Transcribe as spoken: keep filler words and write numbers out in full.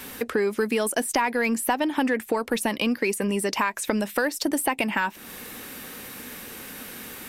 Prove reveals a staggering seven hundred four percent increase in these attacks from the first to the second half.